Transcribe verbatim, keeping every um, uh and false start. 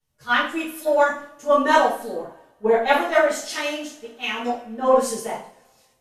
concrete floor to a metal floor. Wherever there is change, the animal notices that.